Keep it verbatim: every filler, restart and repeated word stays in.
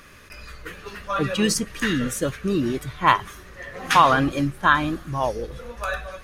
A juicy piece of meat hath fallen in fine bowl.